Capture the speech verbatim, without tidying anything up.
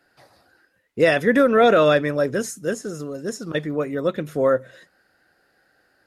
Yeah, if you're doing roto, I mean, like this, this is this is might be what you're looking for.